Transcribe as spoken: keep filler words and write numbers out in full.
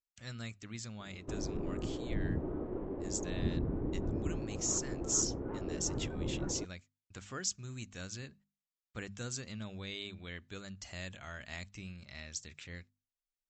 And like the reason why it doesn't work here is that it wouldn't make sense in that situation. See, like the first movie does it, but it does it in a way where Bill and Ted are acting as their char-